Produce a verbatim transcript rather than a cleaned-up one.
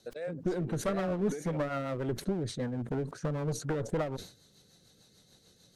انت انت سنة ونص ما غلبتوش، يعني انت ليك سنة ونص كده بتلعب